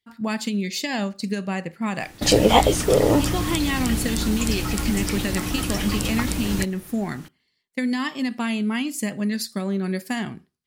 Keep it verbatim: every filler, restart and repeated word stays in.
watching your show to go buy the product. High school. People hang out on social media to connect with other people and be entertained and informed. They're not in a buying mindset when they're scrolling on their phone.